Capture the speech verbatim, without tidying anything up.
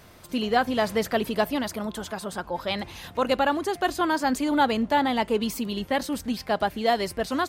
hostilidad y las descalificaciones que en muchos casos acogen, porque para muchas personas han sido una ventana en la que visibilizar sus discapacidades, personas